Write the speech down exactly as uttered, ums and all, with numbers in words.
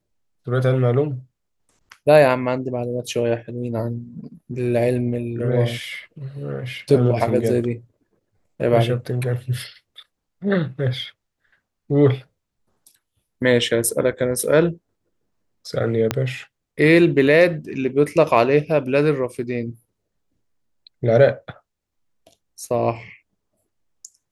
دلوقتي علم علوم. لا يا عم، عندي معلومات شوية حلوين عن العلم اللي هو ماشي ماشي، طب أنا وحاجات زي بتنجان. دي. عيب ماشي يا عليك. بتنجان. ماشي، قول. ماشي، هسألك أنا سؤال. اسألني يا باشا. إيه البلاد اللي بيطلق عليها بلاد الرافدين؟ العراق. صح.